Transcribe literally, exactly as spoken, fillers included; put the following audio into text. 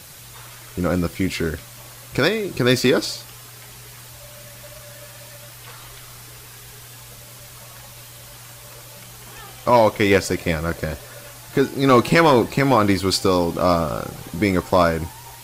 you know, in the future. Can they, can they see us? Oh, okay, yes they can, okay. Because, you know, camo, camo undies was still uh, being applied.